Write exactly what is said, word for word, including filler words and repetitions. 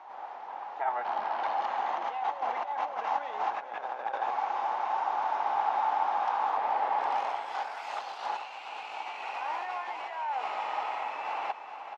Cameron. Be careful, be careful with the trees.